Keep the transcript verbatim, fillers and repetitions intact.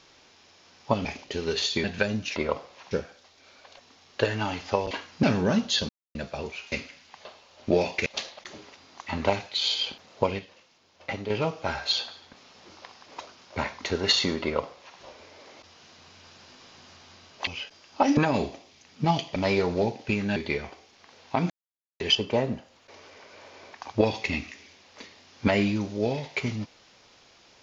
Well, back to the student adventure. Sure. Then I thought, I'll write something about it, walking. And that's what it ended up as. Back to the studio. But I know, not may or walk be in a studio. I'm going to do this again. Walking. May you walk in